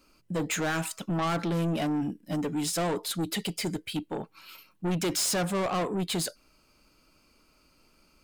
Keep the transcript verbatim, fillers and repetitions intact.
the draft modeling and, and the results, we took it to the people. We did several outreaches